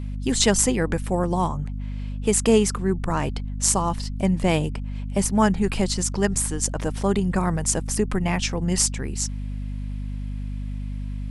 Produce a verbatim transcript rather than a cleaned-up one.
You shall see her before long." His gaze grew bright, soft, and vague, as one who catches glimpses of the floating garments of supernatural mysteries.